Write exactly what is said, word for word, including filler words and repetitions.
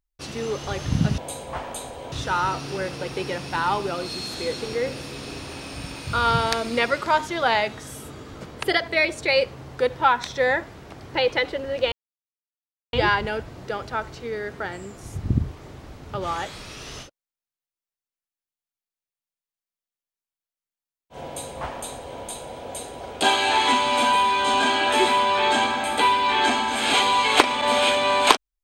To do like a shot where if, like they get a foul, we always use spirit fingers. Um, never cross your legs. Sit up very straight. Good posture. Pay attention to the game. Yeah, no, don't talk to your friends a lot.